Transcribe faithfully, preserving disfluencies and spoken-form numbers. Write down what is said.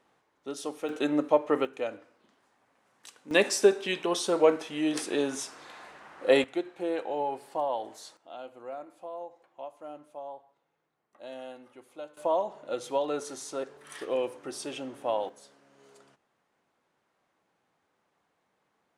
This will fit in the pop rivet gun. Next that you'd also want to use is a good pair of files. I have a round file, half round file, and your flat file, as well as a set of precision files.